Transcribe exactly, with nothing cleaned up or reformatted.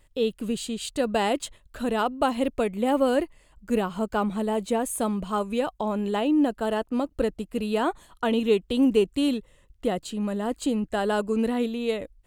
एक विशिष्ट बॅच खराब बाहेर पडल्यावर ग्राहक आम्हाला ज्या संभाव्य ऑनलाइन नकारात्मक प्रतिक्रिया आणि रेटिंग देतील त्याची मला चिंता लागून राहिलीये.